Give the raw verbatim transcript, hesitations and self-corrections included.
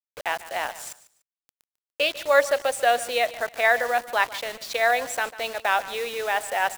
S S. Each worship associate prepared a reflection sharing something about U U S S